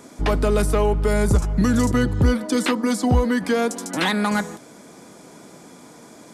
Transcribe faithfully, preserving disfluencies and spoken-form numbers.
Batalha só pesa. Milho big plate, já sobre sua miquete.